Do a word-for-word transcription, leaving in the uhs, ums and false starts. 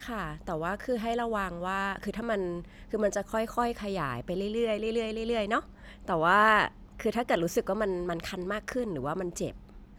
ค่ะแต่ว่าคือให้ระวังว่าคือถ้ามันคือมันจะค่อยๆขยายไปเรื่อยๆเรื่อยๆเรื่อยๆเนาะแต่ว่าคือถ้าเกิดรู้สึกว่ามันมันคันมากขึ้นหรือว่ามันเจ็บ